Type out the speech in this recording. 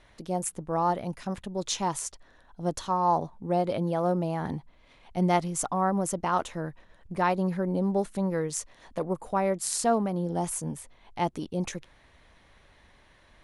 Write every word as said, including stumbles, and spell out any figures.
against the broad and comfortable chest of a tall, red and yellow man, and that his arm was about her, guiding her nimble fingers that required so many lessons at the intricate